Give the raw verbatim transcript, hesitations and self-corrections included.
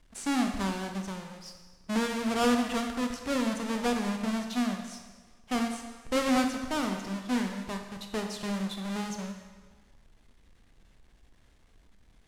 Seeing power of his owners. Merlin had already drunk the experience of a veteran from his genius. Hence, they were not surprised in hearing that which filled Strange in amazement.